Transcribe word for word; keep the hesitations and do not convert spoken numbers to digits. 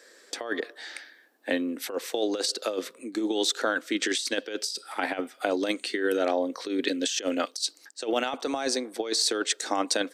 target. And for a full list of Google's current feature snippets, I have a link here that I'll include in the show notes. So when optimizing voice search content